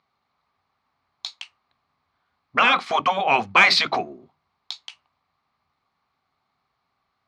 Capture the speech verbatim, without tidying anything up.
Black photo of bicycle.